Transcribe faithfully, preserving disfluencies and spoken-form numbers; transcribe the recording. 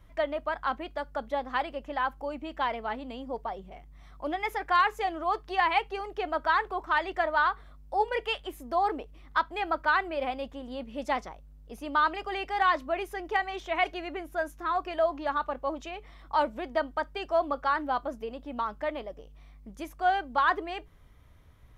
करने पर अभी तक कब्जाधारी के खिलाफ कोई भी कार्यवाही नहीं हो पाई है। उन्होंने सरकार से अनुरोध किया है कि उनके मकान को खाली करवा उम्र के इस दौर में अपने मकान में रहने के लिए भेजा जाए। इसी मामले को लेकर आज बड़ी संख्या में शहर की विभिन्न संस्थाओं के लोग यहां पर पहुंचे और वृद्ध दंपत्ति को मकान वापस देने की मांग करने लगे, जिसको बाद में